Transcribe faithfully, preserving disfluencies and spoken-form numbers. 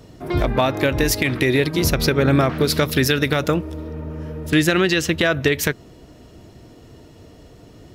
अब बात करते हैं इसके इंटीरियर की। सबसे पहले मैं आपको इसका फ्रीज़र दिखाता हूँ। फ्रीज़र में जैसे कि आप देख सकते